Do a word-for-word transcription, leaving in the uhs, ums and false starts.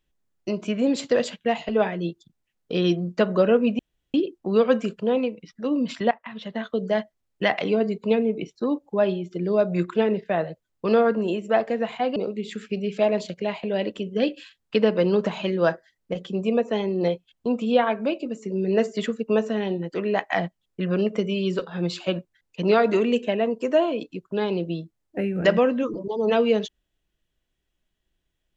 انت دي مش هتبقى شكلها حلو عليكي. إيه، طب جربي دي. دي ويقعد يقنعني باسلوب، مش لا مش هتاخد ده، لا يقعد يقنعني باسلوب كويس اللي هو بيقنعني فعلا. ونقعد نقيس بقى كذا حاجه، نقول لي شوفي دي فعلا شكلها حلو عليكي ازاي، كده بنوته حلوه. لكن دي مثلا انت هي عاجباكي، بس لما الناس تشوفك مثلا هتقول لا، البنوته دي ذوقها مش حلو. كان يقعد يقول لي كلام كده يقنعني بيه. ايوه، ده ايوه. برضو ان انا ناويه